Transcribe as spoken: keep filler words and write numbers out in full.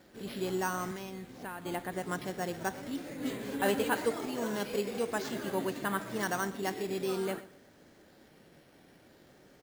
della mensa della caserma Cesare Battisti. Avete fatto qui un presidio pacifico questa mattina davanti alla sede del